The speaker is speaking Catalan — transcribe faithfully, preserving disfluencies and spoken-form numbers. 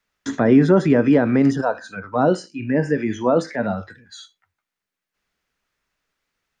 En alguns països hi havia menys gags verbals i més de visuals que a d'altres.